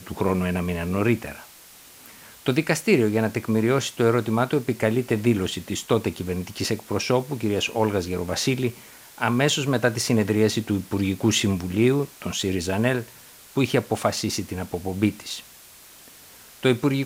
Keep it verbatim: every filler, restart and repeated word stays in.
του χρόνου ένα μήνα νωρίτερα. Το δικαστήριο, για να τεκμηριώσει το ερώτημά του, επικαλείται δήλωση της τότε κυβερνητικής εκπροσώπου κυρίας Όλγας Γεροβασίλη αμέσως μετά τη συνεδρίαση του Υπουργικού Συμβουλίου, των ΣΥΡΙΖΑΝΕΛ, που είχε αποφασίσει την αποπομπή της. Το Υπουργικό